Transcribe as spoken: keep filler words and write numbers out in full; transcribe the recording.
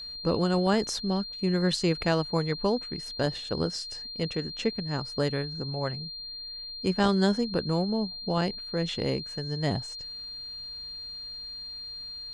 But when a white-smocked University of California poultry specialist entered the chicken house later in the morning, he found nothing but normal, white, fresh eggs in the nest.